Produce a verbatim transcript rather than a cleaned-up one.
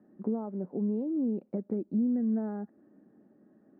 главных умений — это именно